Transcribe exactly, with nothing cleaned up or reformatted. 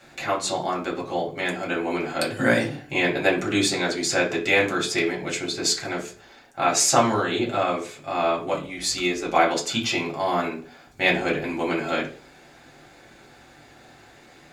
Council on Biblical Manhood and Womanhood. Right. And, and then producing, as we said, the Danvers Statement, which was this kind of uh, summary of uh, what you see as the Bible's teaching on manhood and womanhood.